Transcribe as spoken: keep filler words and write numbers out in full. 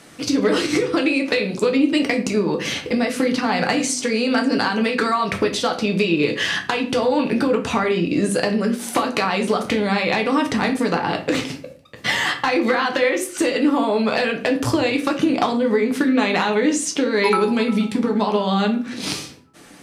I do really, what do you think? What do you think I do in my free time? I stream as an anime girl on twitch dot t v. I don't go to parties and like fuck guys left and right. I don't have time for that. I'd rather sit at home and, and play fucking Elden Ring for nine hours straight with my VTuber model on.